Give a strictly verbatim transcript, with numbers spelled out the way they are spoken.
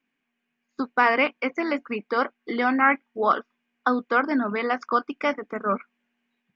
Su padre es el escritor Leonard Woolf, autor de novelas góticas de terror.